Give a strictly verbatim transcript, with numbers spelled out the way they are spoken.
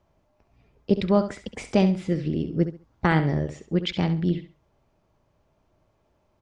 It works extensively with panels, which can be